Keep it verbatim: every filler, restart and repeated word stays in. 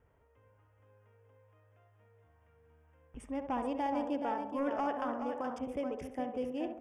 इसमें पानी डालने के बाद गुड़ और आंवले को अच्छे से मिक्स कर देंगे